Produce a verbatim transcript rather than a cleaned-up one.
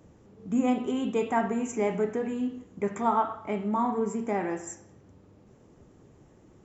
D N A Database Laboratory The Club and Mount Rosie Terrace